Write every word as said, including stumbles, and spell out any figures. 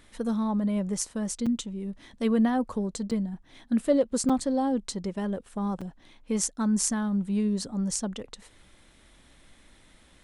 For the harmony of this first interview, they were now called to dinner, and Philip was not allowed to develop farther his unsound views on the subject of